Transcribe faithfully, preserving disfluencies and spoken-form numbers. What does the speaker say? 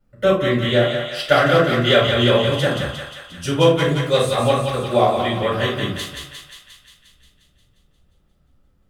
Startup India, standup India ଭଳି ଅଭିଯାନ ଯୁବପିଢ଼ିଙ୍କ ସାମର୍ଥ୍ୟକୁ ଆହୁରି ବଢ଼ାଇ ଦେଇଛି।